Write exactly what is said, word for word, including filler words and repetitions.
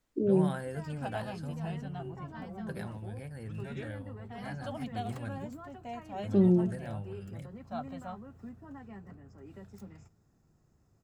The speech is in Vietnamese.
Đúng 음. rồi, tất nhiên là đại đa số tất cả mọi người khác thì nó đều khá là 조금 khác biệt 있다가 với mình, 생각했을 때 nên mình cũng 음. không thể nào mình 저 앞에서